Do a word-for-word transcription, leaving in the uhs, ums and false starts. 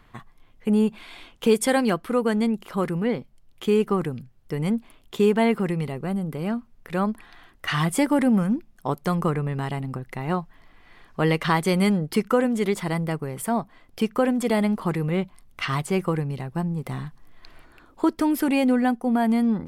흔히 개처럼 옆으로 걷는 걸음을 개걸음 또는 개발걸음이라고 하는데요. 그럼 가재걸음은 어떤 걸음을 말하는 걸까요? 원래 가재는 뒷걸음질을 잘한다고 해서 뒷걸음질하는 걸음을 가재걸음이라고 합니다. 호통 소리에 놀란 꼬마는